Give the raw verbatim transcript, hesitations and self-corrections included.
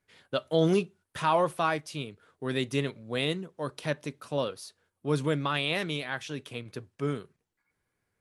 The only Power Five team where they didn't win or kept it close was when Miami actually came to Boone.